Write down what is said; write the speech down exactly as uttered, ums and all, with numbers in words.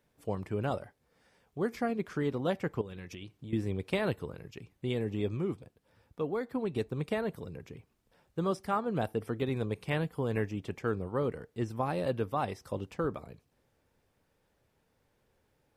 form to another. We're trying to create electrical energy using mechanical energy, the energy of movement. But where can we get the mechanical energy? The most common method for getting the mechanical energy to turn the rotor is via a device called a turbine.